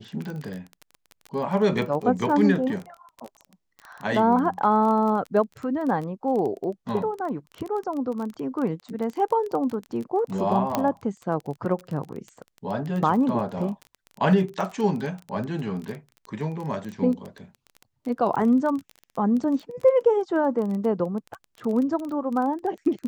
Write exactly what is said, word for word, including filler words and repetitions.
힘든데. 그거 하루에 몇, 어, 몇 분이나 뛰어? 아이고. 나, 하, 아, 몇 분은 아니고 오 킬로미터나 어. 육 킬로미터 정도만 뛰고 일주일에 세 번 정도 뛰고 두 번 필라테스 하고 그렇게 하고 있어. 완전 많이 적당하다. 못해. 아니, 딱 좋은데? 완전 좋은데? 그 정도면 아주 좋은 것 같아. 그러니까 완전 완전 힘들게 해줘야 되는데 너무 딱 좋은 정도로만 한다는 게